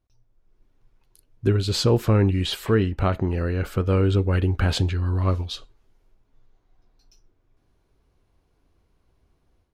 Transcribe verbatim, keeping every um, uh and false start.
There is a cell phone use free parking area for those awaiting passenger arrivals.